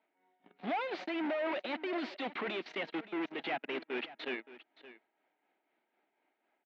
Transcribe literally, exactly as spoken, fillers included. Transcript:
Love scene, though, Anthony was still pretty obsessed with food in the Japanese version, too.